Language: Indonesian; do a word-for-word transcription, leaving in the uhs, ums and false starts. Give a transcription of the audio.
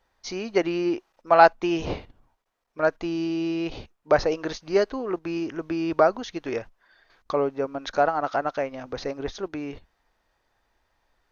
sih, jadi melatih melatih bahasa Inggris dia tuh lebih lebih bagus gitu ya. Kalau zaman sekarang anak-anak kayaknya bahasa Inggris tuh lebih